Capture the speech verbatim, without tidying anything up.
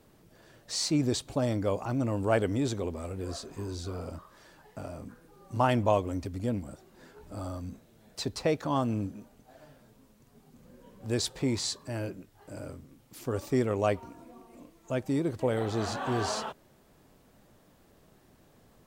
see this play and go, I'm going to write a musical about it is, is uh, uh, mind-boggling to begin with. Um, to take on this piece and, uh, for a theater like, like the Utica Players is, is